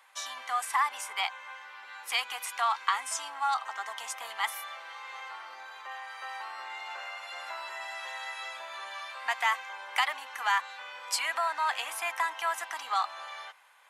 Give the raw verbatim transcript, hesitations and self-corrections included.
品とサービスで清潔と安心をお届けしています。またカルミックは厨房の衛生環境づくりを